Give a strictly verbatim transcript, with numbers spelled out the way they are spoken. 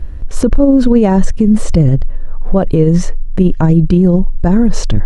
Suppose we ask instead, what is the ideal barrister?